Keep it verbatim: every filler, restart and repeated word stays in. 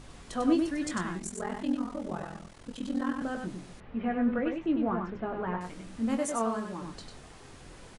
Told me three times, laughing all the while, but you did not love me. You have embraced me once without laughing, and that is all I want.